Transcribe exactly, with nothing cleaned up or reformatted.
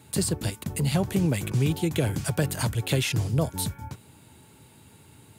participate in helping make MediaGo a better application or not.